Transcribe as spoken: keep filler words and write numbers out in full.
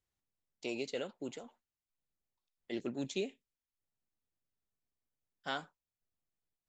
ठीक है, चलो पूछो। बिल्कुल पूछिए। हाँ।